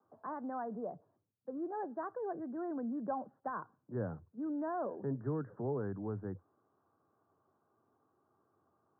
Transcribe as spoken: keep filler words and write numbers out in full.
I have no idea. But you know exactly what you're doing when you don't stop. Yeah. You know. And George Floyd was a